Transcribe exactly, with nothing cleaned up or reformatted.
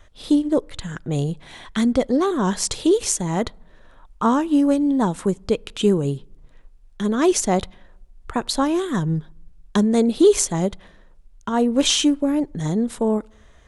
He looked at me, and at last he said, "Are you in love with Dick Dewy?" And I said, "Perhaps I am." And then he said, "I wish you weren't then, for